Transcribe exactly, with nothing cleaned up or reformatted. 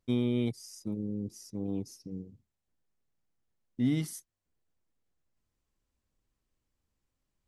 Sim, sim, sim, sim. E